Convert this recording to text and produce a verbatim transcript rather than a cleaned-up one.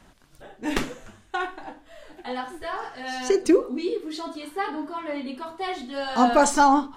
Alors ça... Euh, c'est tout. Oui, vous chantiez ça donc quand le, les cortèges de... En passant